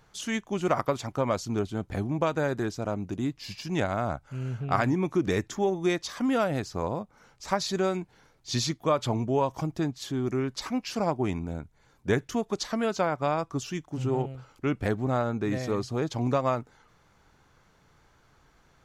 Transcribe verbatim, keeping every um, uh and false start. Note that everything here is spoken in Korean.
수익 구조를 아까도 잠깐 말씀드렸지만 배분받아야 될 사람들이 주주냐 음흠. 아니면 그 네트워크에 참여해서 사실은 지식과 정보와 콘텐츠를 창출하고 있는 네트워크 참여자가 그 수익 구조를 음. 배분하는 데 있어서의 네. 정당한